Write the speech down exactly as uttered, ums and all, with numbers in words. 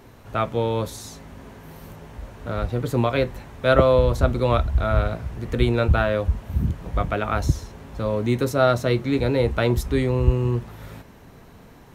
Tapos uh, syempre sumakit. Pero sabi ko nga, uh, di-train lang tayo, magpapalakas. So dito sa cycling, ano eh, times two yung